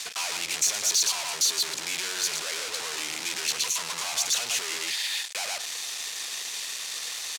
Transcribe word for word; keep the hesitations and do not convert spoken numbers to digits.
Ivy consensus conferences with leaders and regulatory leaders from across the country that